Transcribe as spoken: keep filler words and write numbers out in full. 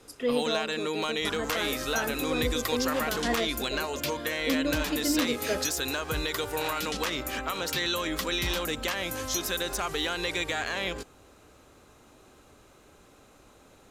A whole lot of new money to raise. Lot of new niggas gon' try ride the wave. When I was broke, they ain't had nothing to say. Just another nigga from run away. I'ma stay loyal, fully loaded gang. Shoot to the top, a young nigga got aim.